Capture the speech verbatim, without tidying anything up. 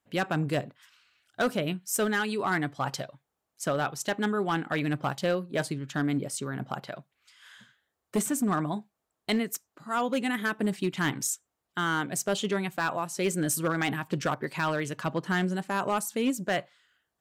Yep, I'm good. Okay, so now you are in a plateau. So that was step number one. Are you in a plateau? Yes, we've determined, yes, you are in a plateau. This is normal, and it's probably going to happen a few times, um, especially during a fat loss phase. And this is where we might have to drop your calories a couple times in a fat loss phase. But